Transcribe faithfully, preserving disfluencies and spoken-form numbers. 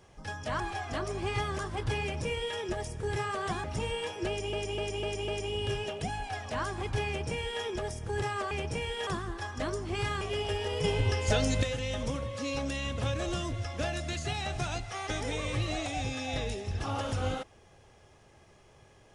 संग तेरे मुट्ठी में भर लूं गर्दिशे वक्त भी।